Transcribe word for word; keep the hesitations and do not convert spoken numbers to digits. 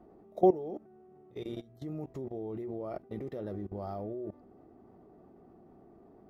kolo egimu tuboolebwa ne tutalabibwawo.